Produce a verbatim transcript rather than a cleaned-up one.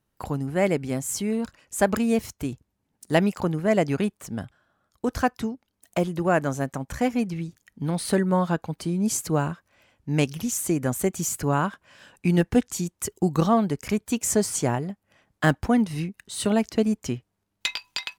micro-nouvelle est bien sûr sa brièveté. La micro-nouvelle a du rythme. Autre atout, elle doit, dans un temps très réduit, non seulement raconter une histoire, mais glisser dans cette histoire une petite ou grande critique sociale, un point de vue sur l'actualité.